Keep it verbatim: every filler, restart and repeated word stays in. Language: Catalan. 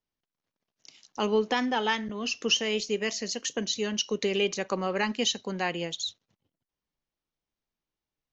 Al voltant de l'anus posseeix diverses expansions que utilitza com a brànquies secundàries.